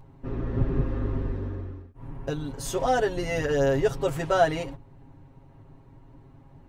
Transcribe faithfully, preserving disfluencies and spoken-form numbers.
السؤال اللي يخطر في بالي